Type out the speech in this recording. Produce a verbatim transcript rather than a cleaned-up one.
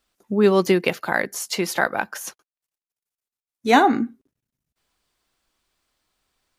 we will do gift cards to Starbucks. Yum.